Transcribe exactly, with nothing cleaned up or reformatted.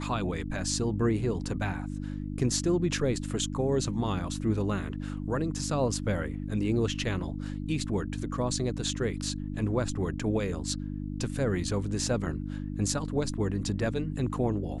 highway past Silbury Hill to Bath can still be traced for scores of miles through the land, running to Salisbury and the English Channel, eastward to the crossing at the Straits, and westward to Wales, to ferries over the Severn, and southwestward into Devon and Cornwall.